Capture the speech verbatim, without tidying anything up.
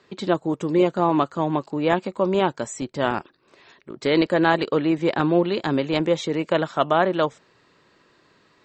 na kuutumia kama makao makuu yake kwa miaka sita. Luteni Kanali Olivier Amuli ameliambia shirika la habari la